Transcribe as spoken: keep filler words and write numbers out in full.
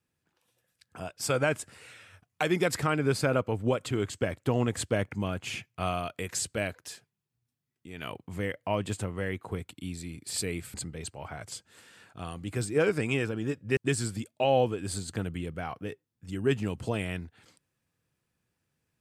Uh, so that's, I think that's kind of the setup of what to expect. Don't expect much. Uh, expect, you know, very, oh, just a very quick, easy, safe, some baseball hats. Um, because the other thing is, I mean, th- th- this is the all that this is going to be about. The, the original plan